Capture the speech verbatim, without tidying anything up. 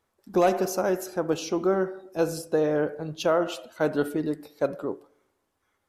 Glycosides have a sugar as their uncharged hydrophilic head group.